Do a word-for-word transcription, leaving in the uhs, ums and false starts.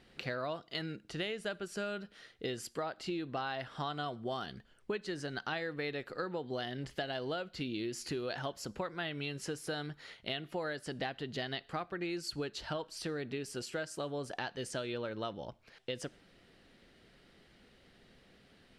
Carol, and today's episode is brought to you by Hana One, which is an Ayurvedic herbal blend that I love to use to help support my immune system and for its adaptogenic properties, which helps to reduce the stress levels at the cellular level. It's a